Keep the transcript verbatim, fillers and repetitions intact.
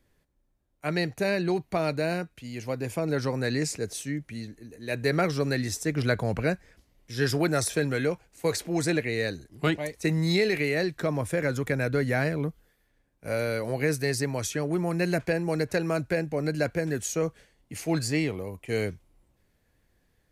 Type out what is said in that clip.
En même temps, l'autre pendant, puis je vais défendre le journaliste là-dessus, puis la démarche journalistique, je la comprends. J'ai joué dans ce film-là. Il faut exposer le réel. Oui. C'est nier le réel, comme a fait Radio-Canada hier. Là. Euh, on reste dans les émotions. Oui, mais on a de la peine, mais on a tellement de peine, puis on a de la peine et tout ça. Il faut le dire, là, que